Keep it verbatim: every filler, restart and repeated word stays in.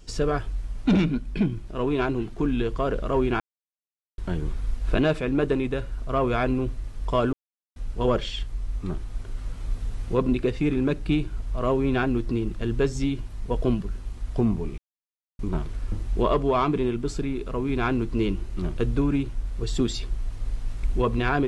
السبعة راوين عنهم كل قارئ راوي عنه. أيوه. فنافع المدني ده راوي عنه قالون وورش. نعم. وابن كثير المكي راوين عنه اثنين، البزي وقنبل. قنبل. نعم. وأبو عمرو البصري راوين عنه اثنين، نعم. الدوري والسوسي. وابن عامر